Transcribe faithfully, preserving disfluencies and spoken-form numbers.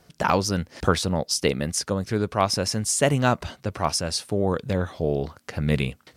thousand personal statements going through the process and setting up the process for their whole committee.